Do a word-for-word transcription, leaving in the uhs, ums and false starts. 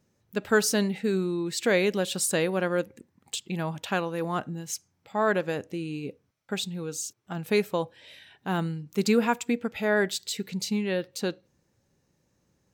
the person who strayed, let's just say, whatever, you know, title they want in this part of it, the person who was unfaithful, um, they do have to be prepared to continue to, to